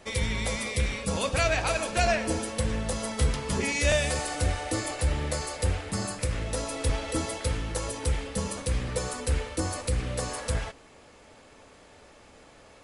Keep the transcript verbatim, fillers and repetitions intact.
Otra vez, a ver ustedes. Yeah.